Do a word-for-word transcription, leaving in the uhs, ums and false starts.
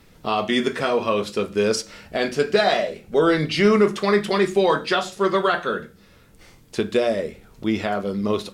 uh, be the co-host of this. And today, we're in June of twenty twenty-four, just for the record. Today, we have a most